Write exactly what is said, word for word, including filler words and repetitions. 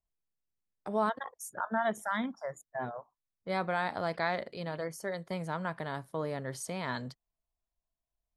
Well, I'm not I'm not a scientist though. Yeah, but I like I, you know, there's certain things I'm not gonna fully understand.